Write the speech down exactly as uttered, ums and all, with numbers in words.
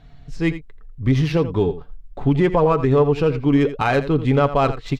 বিশেষজ্ঞ খুঁজে পাওয়া দেহাবশেষগুলির আয়ত জিনা পার্ক